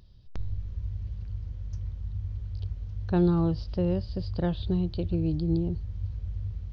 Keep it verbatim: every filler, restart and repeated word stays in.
канал стс и страшное телевидение